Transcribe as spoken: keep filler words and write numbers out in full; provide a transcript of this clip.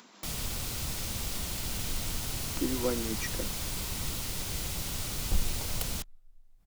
Ты вонючка.